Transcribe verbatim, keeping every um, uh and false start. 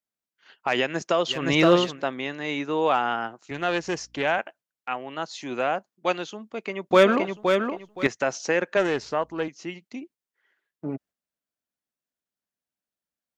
Allá en Estados Allá en Estados Unidos Unidos. también he ido a fui una vez a esquiar a una ciudad, bueno, es un pequeño pueblo, pequeño pueblo que está cerca de Salt Lake City. Mm.